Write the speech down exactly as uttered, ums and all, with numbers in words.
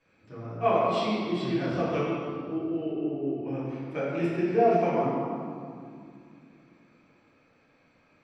آه، يشيل يشيل خطر و و و فالاستدلال طبعًا